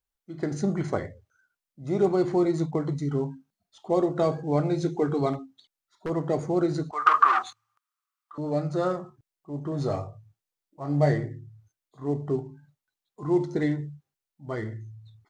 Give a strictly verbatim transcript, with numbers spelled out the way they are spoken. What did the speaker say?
you can simplify. zero by four is equal to zero. Square root of one is equal to one. Square root of four is equal to two. two ones are, two twos are. one by root two. Root three by